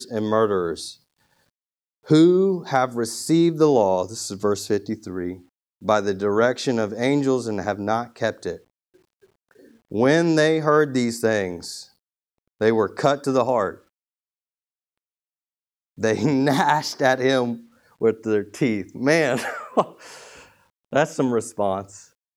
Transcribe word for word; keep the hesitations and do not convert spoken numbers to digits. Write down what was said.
and murderers, who have received the law, this is verse fifty-three, by the direction of angels and have not kept it. When they heard these things, they were cut to the heart. They gnashed at him with their teeth. Man, that's some response.